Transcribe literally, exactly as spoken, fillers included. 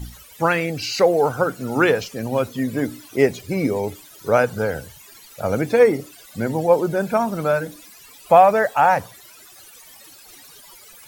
sprained, sore, hurting wrist in what you do. It's healed right there. Now, let me tell you, remember what we've been talking about it. Father, I